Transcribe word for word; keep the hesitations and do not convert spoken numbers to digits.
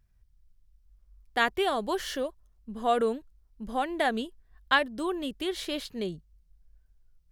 তাতে অবশ্য ভড়ং, ভণ্ডামি আর দুর্নীতির শেষ নেই